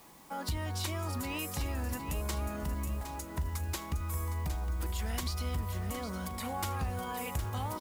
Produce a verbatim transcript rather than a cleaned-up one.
Drenched in vanilla twilight.